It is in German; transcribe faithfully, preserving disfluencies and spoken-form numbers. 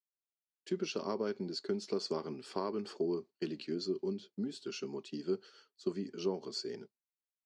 Typische Arbeiten des Künstlers waren farbenfrohe, religiöse und mystische Motive sowie Genreszenen.